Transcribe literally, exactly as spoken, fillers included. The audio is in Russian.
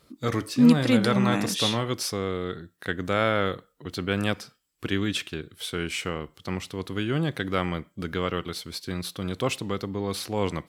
Рутиной, наверное, это становится, когда у тебя нет привычки все еще. Потому что вот в июне, когда мы договаривались вести инсту, не то чтобы это было сложно,